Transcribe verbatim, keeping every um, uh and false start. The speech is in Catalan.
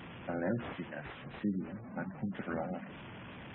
L'Alèu gira, Cecília van controlar la roba.